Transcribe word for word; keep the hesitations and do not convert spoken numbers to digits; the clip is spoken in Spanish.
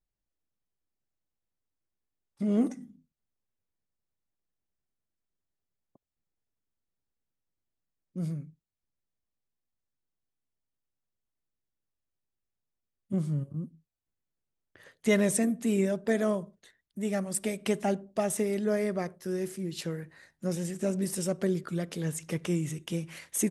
Mm, ujú, ujú. Tiene sentido, pero digamos que qué tal pase lo de Back to the Future. No sé si te has visto esa película clásica que dice que si